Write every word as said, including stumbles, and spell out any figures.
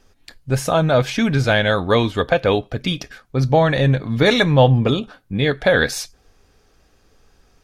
The son of shoe designer Rose Repetto, Petit was born in Villemomble, near Paris.